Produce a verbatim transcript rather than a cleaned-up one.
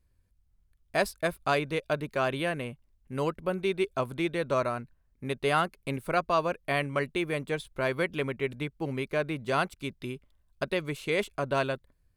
S F I ਦੇ ਅਧਿਕਾਰੀਆਂ ਨੇ ਨੋਟਬੰਦੀ ਦੀ ਅਵਧੀ ਦੇ ਦੌਰਾਨ Nityank ਇਨਫਰਾਪਾਵਰ and multiventures private limited ਦੀ ਭੂਮਿਕਾ ਦੀ ਜਾਂਚ ਕੀਤੀ ਅਤੇ ਵਿਸ਼ੇਸ਼ ਅਦਾਲਤ